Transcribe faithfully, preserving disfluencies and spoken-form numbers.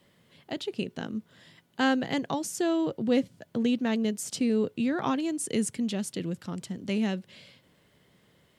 educate them. Um, and also with lead magnets too, your audience is congested with content. They have